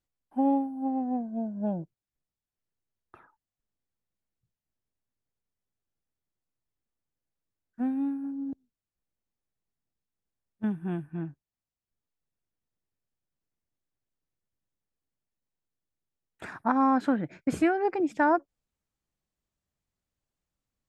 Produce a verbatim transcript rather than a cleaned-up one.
ほうほうほうほう。うーん。うん、うん、うん。ああ、そうですね。で、塩漬けにした